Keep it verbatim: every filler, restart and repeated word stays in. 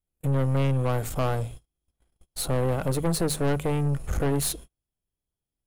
in your main Wi-Fi. So yeah, as you can see, it's working pretty